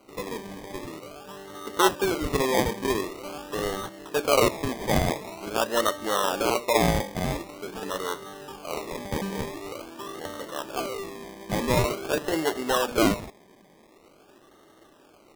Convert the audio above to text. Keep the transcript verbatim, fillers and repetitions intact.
The first thing that we're going to want to do is take out our two prongs. We have one up here on our phone. There's another uh, one on the second thing that we want to do